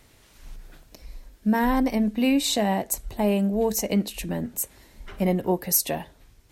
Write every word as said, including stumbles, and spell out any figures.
Man in blue shirt playing water instrument in an orchestra.